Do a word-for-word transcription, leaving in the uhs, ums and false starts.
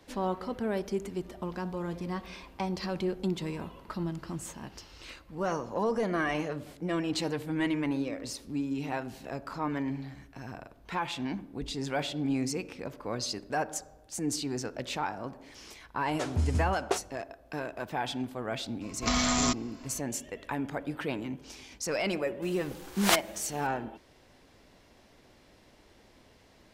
For cooperated with Olga Borodina, and how do you enjoy your common concert? Well, Olga and I have known each other for many, many years. We have a common uh, passion, which is Russian music, of course. That's since she was a, a child. I have developed a, a, a passion for Russian music in the sense that I'm part Ukrainian. So anyway, we have met uh,